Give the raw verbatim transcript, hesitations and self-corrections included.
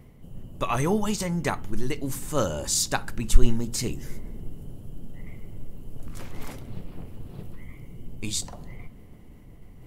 but I always end up with a little fur stuck between me teeth. Is